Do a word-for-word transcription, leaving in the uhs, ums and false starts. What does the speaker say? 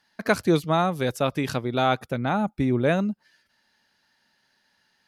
לקחתי יוזמה ויצרתי חבילה קטנה, P U Learn,